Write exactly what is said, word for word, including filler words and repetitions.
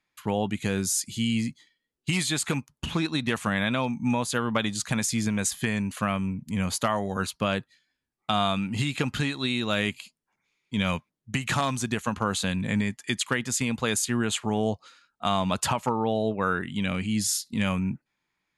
role because he he's just completely different. I know most everybody just kind of sees him as Finn from, you know, Star Wars, but um, he completely like, you know, becomes a different person, and it, it's great to see him play a serious role, um, a tougher role where, you know, he's, you know,